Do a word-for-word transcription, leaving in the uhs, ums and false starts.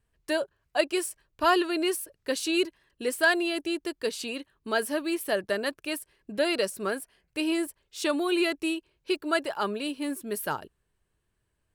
تہٕ أکِس پھٔہلوٕنِس کشیر لسانیٲتی تہٕ کشیر مذہبی سلطنت کِس دٲئرس منٛز تہنٛز شمولیٲتی حکمت عملی ہنٛز مثال۔